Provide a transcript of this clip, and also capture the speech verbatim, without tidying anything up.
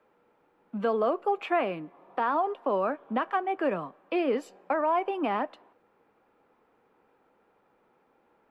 The local train bound for Nakameguro is arriving at